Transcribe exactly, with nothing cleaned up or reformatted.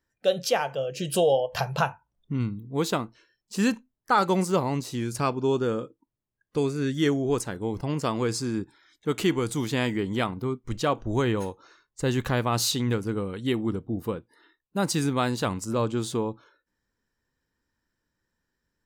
跟价格去做谈判。嗯，我想其实大公司好像其实差不多的都是业务或采购，通常会是就 keep 得住现在原样，都比较不会有再去开发新的这个业务的部分。那其实蛮想知道就是说